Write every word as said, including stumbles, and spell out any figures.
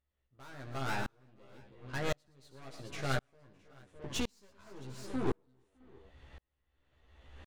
By and by, one day, I asked Miss Watson to try for me, but she said I was a fool.